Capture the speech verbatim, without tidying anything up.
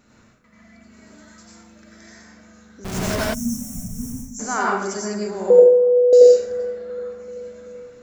замуж за него.